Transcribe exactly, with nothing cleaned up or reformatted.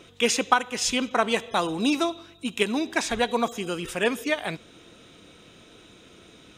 que ese parque siempre había estado unido y que nunca se había conocido diferencia en